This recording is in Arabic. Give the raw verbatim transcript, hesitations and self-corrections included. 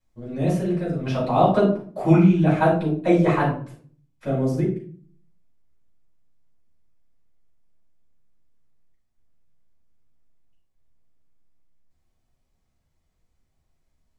والناس اللي كذا مش هتعاقب كل حد واي حد. فاهم قصدي؟